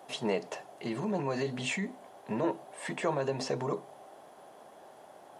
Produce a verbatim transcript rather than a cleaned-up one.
Finette. Et vous, mademoiselle Bichu ? Non, future madame Saboulot ?